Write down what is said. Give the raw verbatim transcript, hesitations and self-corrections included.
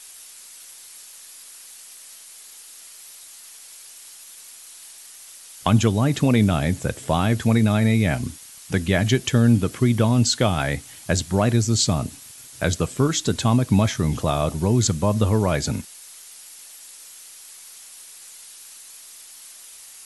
On July twenty-ninth at five twenty-nine a m, the gadget turned the pre-dawn sky as bright as the sun, as the first atomic mushroom cloud rose above the horizon.